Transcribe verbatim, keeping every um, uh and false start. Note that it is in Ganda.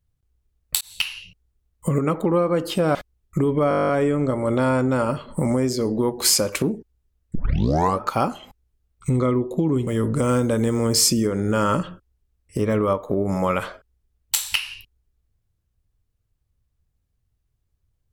Olunaku lw'abakyala lubaayo nga munaana omwezi ogwokusatu mwaka nga lukulu mu Uganda ne mu nsi yonna era lwakuwummula.